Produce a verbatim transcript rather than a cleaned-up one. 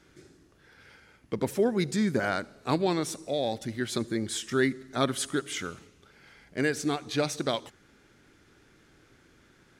But before we do that, I want us all to hear something straight out of Scripture. And it's not just about